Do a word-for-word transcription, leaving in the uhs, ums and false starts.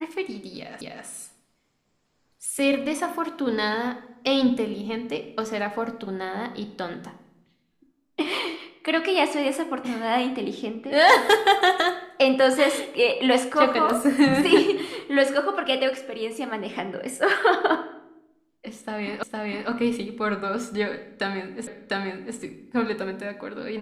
preferirías? ¿Ser desafortunada e inteligente o ser afortunada y tonta? Creo que ya soy desafortunada e inteligente. Entonces, eh, lo escojo. Sí, lo escojo porque ya tengo experiencia manejando eso. Está bien, está bien. Ok, sí, por dos. Yo también, también estoy completamente de acuerdo.